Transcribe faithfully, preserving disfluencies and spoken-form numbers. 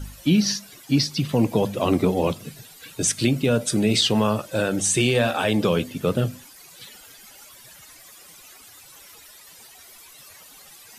ist, ist sie von Gott angeordnet. Das klingt ja zunächst schon mal ähm, sehr eindeutig, oder?